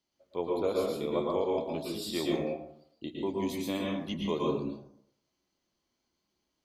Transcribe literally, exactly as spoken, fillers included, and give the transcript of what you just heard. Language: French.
Porta sur le rapport entre Cicéron et Augustin d'Hippone.